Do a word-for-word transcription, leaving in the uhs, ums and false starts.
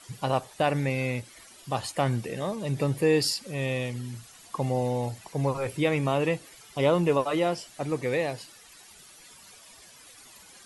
adaptarme bastante, ¿no? Entonces, eh, como, como decía mi madre, allá donde vayas, haz lo que veas.